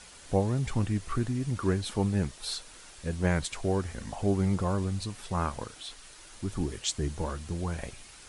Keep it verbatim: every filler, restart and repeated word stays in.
Four and twenty pretty and graceful nymphs advanced toward him, holding garlands of flowers, with which they barred the way.